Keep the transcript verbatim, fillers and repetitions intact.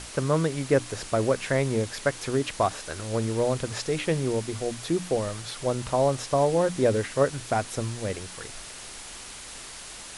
The moment you get this, by what train you expect to reach Boston. When you roll into the station, you will behold two forms, one tall and stalwart, the other short and fatsome, waiting for you.